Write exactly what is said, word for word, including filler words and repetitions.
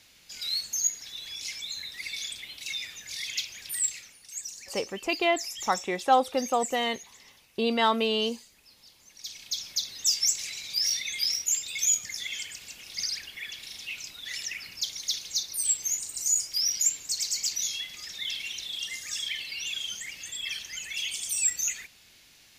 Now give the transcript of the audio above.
Site for tickets, talk to your sales consultant, email me.